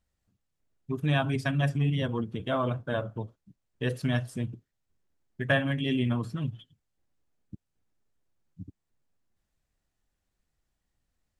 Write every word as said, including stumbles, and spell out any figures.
उसने अभी संन्यास ले लिया बोल के, क्या लगता है आपको? टेस्ट मैच से रिटायरमेंट ले ली ना उसने।